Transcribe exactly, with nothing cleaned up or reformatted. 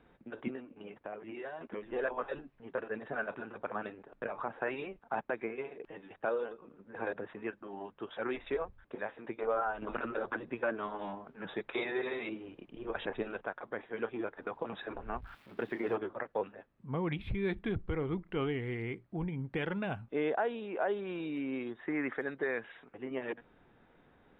no tienen ni estabilidad, ni vida laboral, ni pertenecen a la planta permanente. Trabajas ahí hasta que el Estado deja de prescindir tu, tu servicio, que la gente que va nombrando la política no, no se quede y, y vaya haciendo estas capas geológicas que todos conocemos, ¿no? Me parece que es lo que corresponde. Mauricio, ¿esto es producto de una interna? Eh, hay, hay, sí, diferentes líneas de